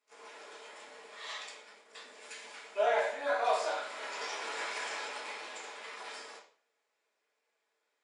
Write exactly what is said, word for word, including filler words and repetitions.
Ragazzi, prima cosa,